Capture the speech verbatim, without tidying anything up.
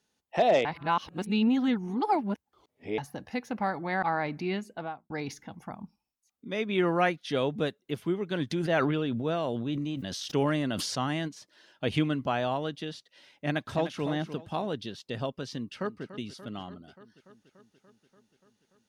Hey! That picks apart where our ideas about race come from. Maybe you're right, Joe, but if we were going to do that really well, we need an historian of science, a human biologist, and a cultural, and a cultural anthropologist to help us interpret, interpret these phenomena.